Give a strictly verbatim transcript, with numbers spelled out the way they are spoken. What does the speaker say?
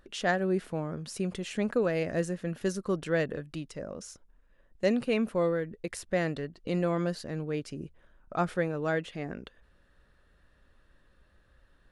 shadowy form seemed to shrink away as if in physical dread of details. Then came forward, expanded, enormous and weighty, offering a large hand.